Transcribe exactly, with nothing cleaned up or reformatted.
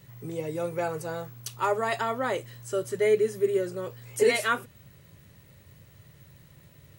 Me, a Young Valentine. All right, all right. So today, this video is going. Today, I'm.